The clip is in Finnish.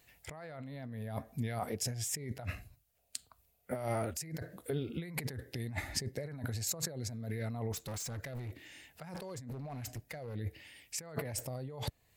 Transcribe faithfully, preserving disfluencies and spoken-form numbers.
Rajaniemi ja, ja itse asiassa siitä, ää, siitä linkityttiin sitten erinäköisissä sosiaalisen median alustoissa ja kävi vähän toisin kuin monesti käy, eli se oikeastaan johti